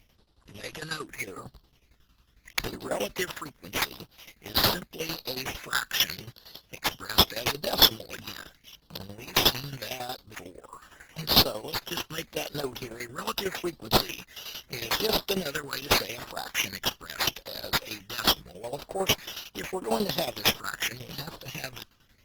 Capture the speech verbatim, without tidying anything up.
make a note here, the relative frequency is simply a fraction expressed as a decimal again. And we've seen that before. And so let's just make that note here. A relative frequency is just another way to say a fraction expressed as a decimal. Well, of course, if we're going to have this fraction, we have to have